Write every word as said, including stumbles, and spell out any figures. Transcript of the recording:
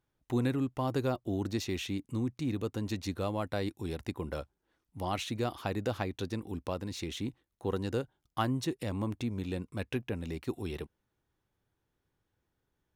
പുനരുൽപ്പാദക ഊർജ്ജശേഷി നൂറ്റിയിരുപത്തഞ്ച് ജിഗാവാട്ടായി ഉയർത്തിക്കൊണ്ട് വാർഷിക ഹരിത ഹൈഡ്രജൻ ഉൽപ്പാദനശേഷി കുറഞ്ഞത് അഞ്ച് എംഎംടി മില്യൺ മെട്രിക് ടണ്ണിലേക്ക് ഉയരും.